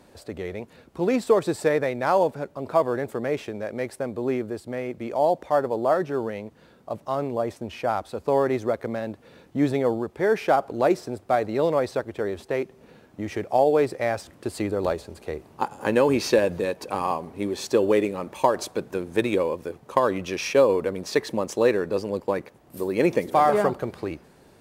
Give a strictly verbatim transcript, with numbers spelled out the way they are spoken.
investigating. Police sources say they now have uncovered information that makes them believe this may be all part of a larger ring of unlicensed shops. Authorities recommend using a repair shop licensed by the Illinois Secretary of State. You should always ask to see their license, Kate. I, I know he said that um, he was still waiting on parts, but the video of the car you just showed, I mean, six months later, it doesn't look like really anything's far yeah. from complete.